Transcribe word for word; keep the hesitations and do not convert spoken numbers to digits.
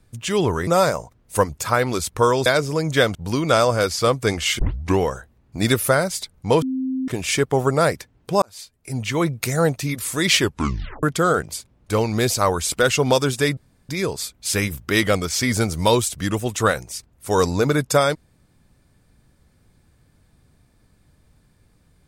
Jewelry Nile. From timeless pearls, dazzling gems, Blue Nile has something sh** door. Need it fast? Most can ship overnight. Plus, enjoy guaranteed free shipping returns. Don't miss our special Mother's Day deals. Save big on the season's most beautiful trends. For a limited time,